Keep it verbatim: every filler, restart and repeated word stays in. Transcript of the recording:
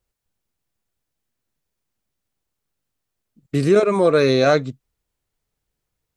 Biliyorum orayı ya. Git.